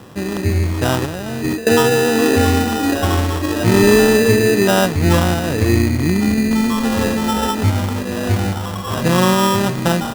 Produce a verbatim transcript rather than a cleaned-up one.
la